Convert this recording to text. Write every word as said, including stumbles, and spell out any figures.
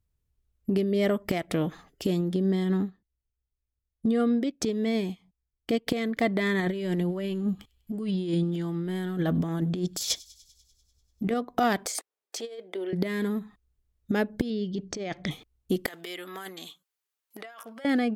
gimito keto kenygi meno. Nyom bene timme keken ka dano aryo-ni weng guyeyo nyom meno labongo dic. Dog ot tye dul dano ma pigi tek i kabedo moni dok bene